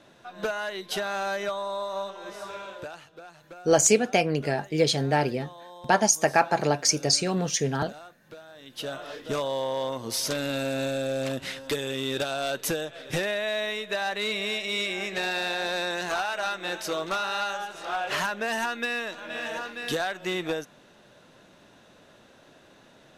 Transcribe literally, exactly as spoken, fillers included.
La seva tècnica llegendària va destacar per l'excitació emocional